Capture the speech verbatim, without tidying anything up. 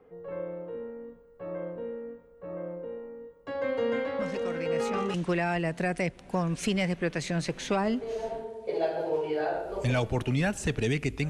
De coordinación vinculada a la trata con fines de explotación sexual. En la comunidad. En la oportunidad se prevé que tenga